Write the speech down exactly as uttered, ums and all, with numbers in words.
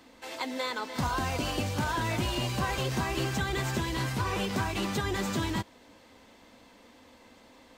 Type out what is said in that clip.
And then I'll party, party, party, party, join us, join us, party, party, join us, join us.